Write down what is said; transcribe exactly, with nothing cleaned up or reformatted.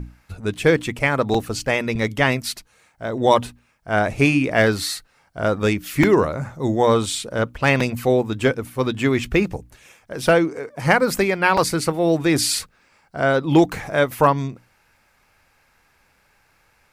the church accountable for standing against uh, what uh, he, as uh, the Führer, was uh, planning for the for the Jewish people. So, how does the analysis of all this uh, look uh, from